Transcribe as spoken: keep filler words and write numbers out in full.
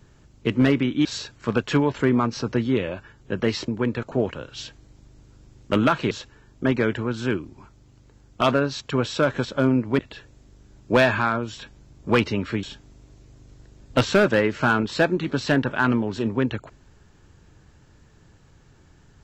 It may be easy for the two or three months of the year that they spend in winter quarters. The luckiest may go to a zoo, others to a circus-owned wit, warehoused, waiting for use. A survey found seventy percent of animals in winter quarters